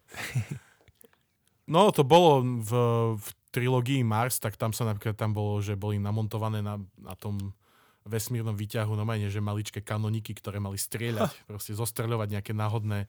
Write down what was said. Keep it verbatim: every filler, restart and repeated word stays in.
No, to bolo v, v trilógii Mars, tak tam sa napríklad tam bolo, že boli namontované na, na tom vesmírnom výťahu, normálne, že maličké kanoniky, ktoré mali strieľať, proste zostreľovať nejaké náhodné